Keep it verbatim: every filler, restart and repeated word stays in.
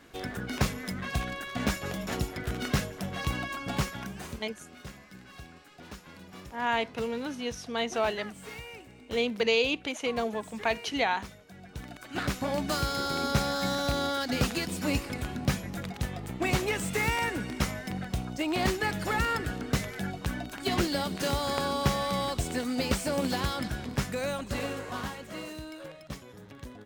Mas... Ai, pelo menos isso. Mas olha, lembrei, pensei, não, vou compartilhar.